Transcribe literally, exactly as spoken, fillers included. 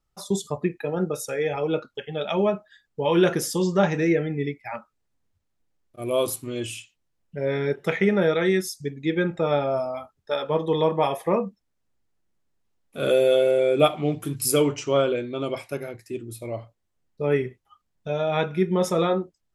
صوص خطير كمان، بس ايه هقول لك الطحينه الاول، واقول لك الصوص ده هديه مني ليك يا عم. خلاص ماشي. آه، الطحينه يا ريس بتجيب انت، انت برضو الاربع افراد. أه لا، ممكن تزود شوية لأن أنا بحتاجها كتير بصراحة. طيب، آه، هتجيب مثلا